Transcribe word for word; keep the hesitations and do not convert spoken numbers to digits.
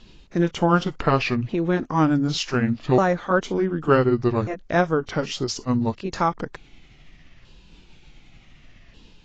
In a torrent of passion he went on in this strain till I heartily regretted that I had ever touched this unlucky topic.